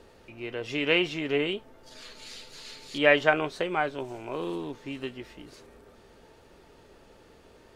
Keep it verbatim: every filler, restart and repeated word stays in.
Figueira, girei, girei. E aí já não sei mais o rumo. Oh, vida difícil.